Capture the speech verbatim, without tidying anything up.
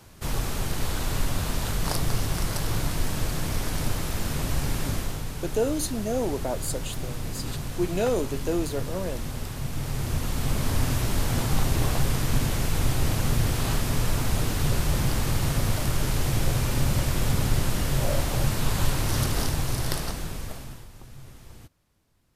But those who know about such things would know that those are Urim.